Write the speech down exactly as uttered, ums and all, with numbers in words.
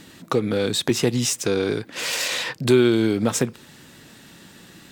comme spécialiste de Marcel